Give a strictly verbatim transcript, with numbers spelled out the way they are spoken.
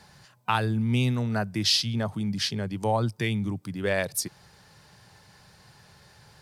almeno una decina, quindicina di volte in gruppi diversi.